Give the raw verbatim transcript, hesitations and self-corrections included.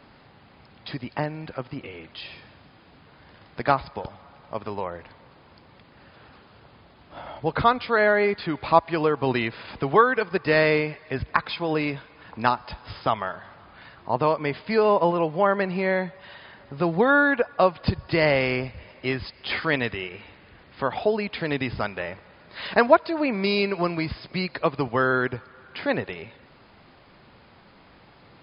to the end of the age. The Gospel of the Lord. Well, contrary to popular belief, the word of the day is actually not summer. Although it may feel a little warm in here, the word of today is Trinity, for Holy Trinity Sunday. And what do we mean when we speak of the word Trinity?